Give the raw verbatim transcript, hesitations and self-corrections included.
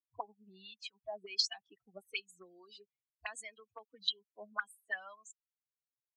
convite, um prazer estar aqui com vocês hoje, trazendo um pouco de informação